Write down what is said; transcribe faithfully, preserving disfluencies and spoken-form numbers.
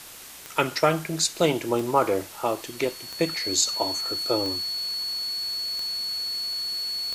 I'm trying to explain to my mother how to get the pictures off her phone.